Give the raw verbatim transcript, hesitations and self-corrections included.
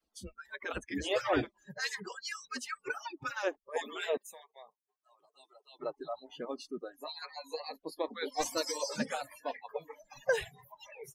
Kratkę nie mam. Ej, gonił, będzie w rampę! Nie, co ma? Dobra, dobra, dobra, ty lamusie, chodź tutaj. Zaraz, zaraz posłapujesz własnego lekarstwa.